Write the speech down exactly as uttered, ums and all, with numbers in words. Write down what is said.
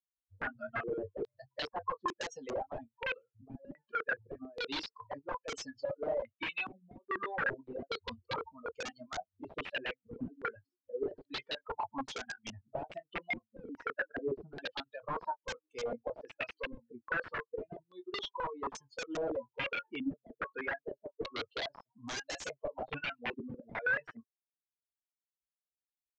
Cuando no lo detecta. Esta cosita se le llama encoder, va dentro del freno de disco. Es lo que el sensor lee. Tiene un módulo o unidad de control, como lo quieran llamar, y sus electroválvulas. Te voy a explicar cómo funciona. Mira, vas en tu moto y se te atraviesa un elefante rosa porque pues estás todo fricoso, frenas muy brusco y el sensor lee el encoder y nota que tu llanta está por bloquearse. Manda esa información al módulo de la A B S.